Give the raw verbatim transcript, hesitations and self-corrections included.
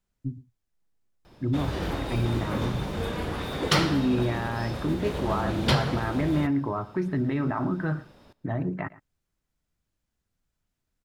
Ừ, đúng rồi, anh em đạo luôn. Anh thì à, cũng thích của đợt mà Batman của Christian Bale đóng nữa cơ. Đấy cả